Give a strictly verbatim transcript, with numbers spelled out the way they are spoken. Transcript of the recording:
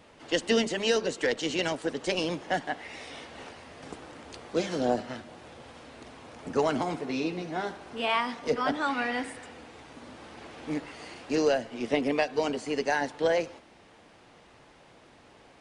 Just doing some yoga stretches, you know, for the team. Well, uh, going home for the evening, huh? Yeah, yeah. Going home, Ernest. You, you, uh, you thinking about going to see the guys play?